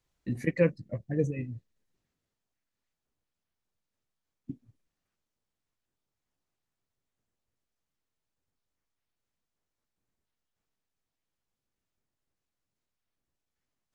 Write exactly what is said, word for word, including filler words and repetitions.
الفكره بتبقى في حاجه زي دي.